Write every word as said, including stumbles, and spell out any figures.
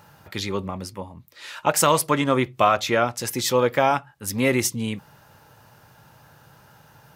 aký život máme s Bohom. Ak sa Hospodinovi páčia cesty človeka, zmieri s ním